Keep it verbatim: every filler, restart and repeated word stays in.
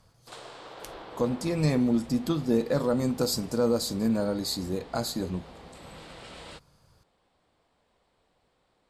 Contiene multitud de herramientas centradas en el análisis de ácidos nucleicos.